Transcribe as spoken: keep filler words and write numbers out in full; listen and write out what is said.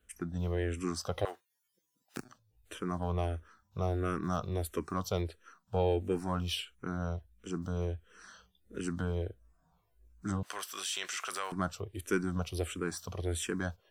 Wtedy nie będziesz dużo skakał. Trenował na, na, na, na, na sto procent, bo, bo wolisz, żeby, żeby, żeby po prostu to ci nie przeszkadzało w meczu i wtedy w meczu zawsze dajesz sto procent z siebie